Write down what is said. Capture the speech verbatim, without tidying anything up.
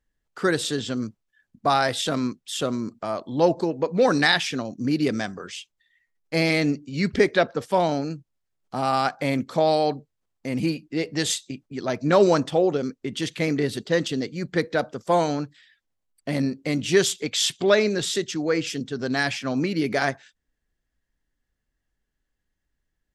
criticism by some some uh, local, but more national media members. And you picked up the phone uh, and called, and he it, this like no one told him. It just came to his attention that you picked up the phone and and just explained the situation to the national media guy.